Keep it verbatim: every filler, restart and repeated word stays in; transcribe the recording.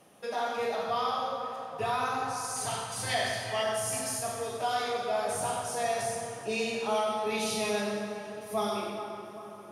Talking about the success. Part six na po tayo, the success in our Christian family.